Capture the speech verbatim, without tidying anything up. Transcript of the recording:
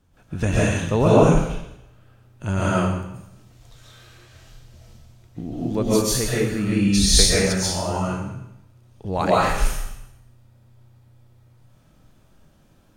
than the left. Um, let's, let's take the stance on life.